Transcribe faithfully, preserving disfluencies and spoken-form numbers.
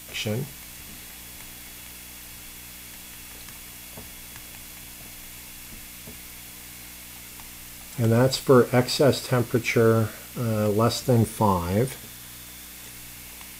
action. And that's for excess temperature uh, less than five.